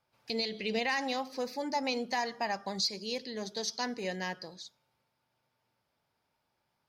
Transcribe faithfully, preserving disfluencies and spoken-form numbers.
En el primer año fue fundamental para conseguir los dos campeonatos.